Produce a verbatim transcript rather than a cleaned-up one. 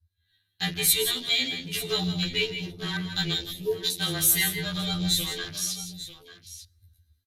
Addicionalment, juga un paper important en el flux de la selva de l'Amazones.